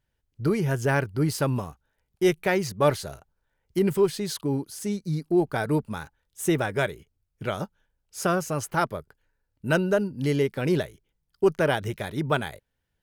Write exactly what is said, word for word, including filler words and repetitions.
दुई हजार दुईसम्म एक्काइस वर्ष इन्फोसिसको सिइओका रूपमा सेवा गरे र सहसंस्थापक नन्दन निलेकणीलाई उत्तराधिकारी बनाए।